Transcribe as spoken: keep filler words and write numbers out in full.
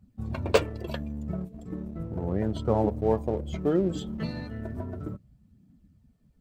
We'll reinstall the four Phillips screws.